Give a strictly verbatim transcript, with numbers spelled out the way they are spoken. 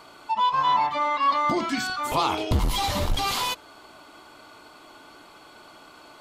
Putz, vá!